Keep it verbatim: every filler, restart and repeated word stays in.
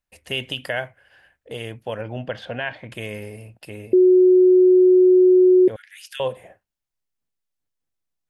estética eh, por algún personaje que, que, que la historia.